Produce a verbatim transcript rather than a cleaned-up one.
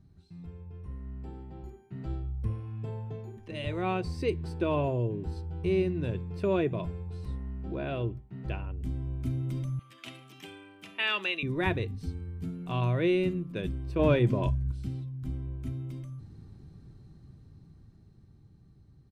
There are six dolls in the toy box. Well done. How many rabbits are in the toy box?